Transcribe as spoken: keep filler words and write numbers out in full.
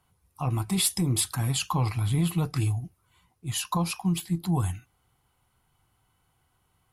Al mateix temps que és cos legislatiu, és cos constituent.